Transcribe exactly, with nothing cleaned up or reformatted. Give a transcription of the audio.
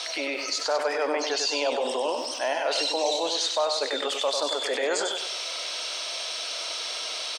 que estava realmente assim em abandono, né? Assim como alguns espaços aqui do Hospital Santa Teresa.